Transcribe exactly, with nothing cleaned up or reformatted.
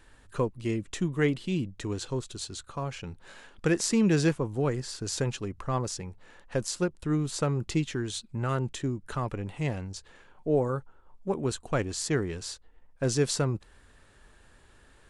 Cope gave too great heed to his hostess's caution, but it seemed as if a voice, essentially promising, had slipped through some teacher's none too competent hands, or, what was quite as serious, as if some